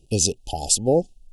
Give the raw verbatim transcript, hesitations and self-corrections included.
Is it possible?